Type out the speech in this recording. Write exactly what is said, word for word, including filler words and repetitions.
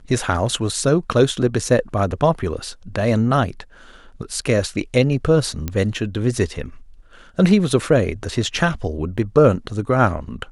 His house was so closely beset by the populace, day and night, that scarcely any person ventured to visit him, and he was afraid that his chapel would be burnt to the ground